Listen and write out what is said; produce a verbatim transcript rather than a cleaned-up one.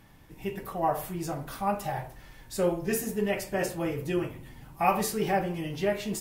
hit the car, freeze on contact. So this is the next best way of doing it. Obviously, having an injection